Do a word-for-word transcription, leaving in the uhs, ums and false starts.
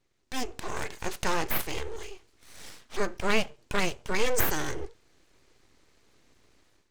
be part of God's family. Her great great grandson